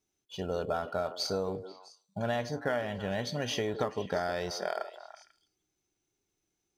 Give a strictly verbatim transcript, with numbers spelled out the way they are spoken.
Should load back up. So I'm gonna exit CryEngine. I just want to show you a couple guys. Uh,